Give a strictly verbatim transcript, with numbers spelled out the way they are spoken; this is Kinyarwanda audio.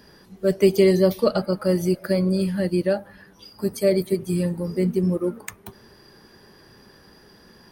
Batekereza ko aka kazi kanyiharira ko cyari cyo gihe ngo mbe ndi mu rugo.